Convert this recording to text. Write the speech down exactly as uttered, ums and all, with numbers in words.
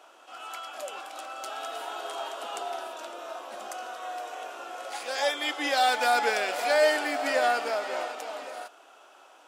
خیلی بیادبه، خیلی بیادبه.